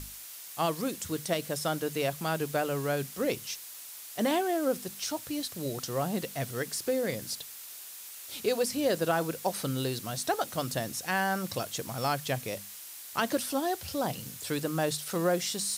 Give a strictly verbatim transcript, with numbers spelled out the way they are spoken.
Our route would take us under the Ahmadu Bello Road Bridge, an area of the choppiest water I had ever experienced. It was here that I would often lose my stomach contents and clutch at my life jacket. I could fly a plane through the most ferocious